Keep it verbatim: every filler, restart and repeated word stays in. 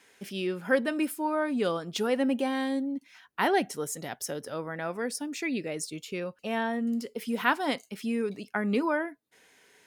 If you've heard them before, you'll enjoy them again. I like to listen to episodes over and over, so I'm sure you guys do too. And if you haven't, if you are newer,